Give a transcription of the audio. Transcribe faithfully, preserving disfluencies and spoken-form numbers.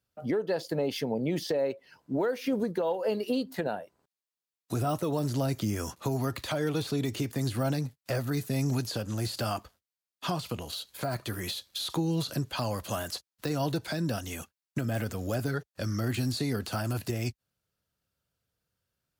your destination when you say, where should we go and eat tonight? Without the ones like you, who work tirelessly to keep things running, everything would suddenly stop. Hospitals, factories, schools, and power plants, they all depend on you. No matter the weather, emergency, or time of day,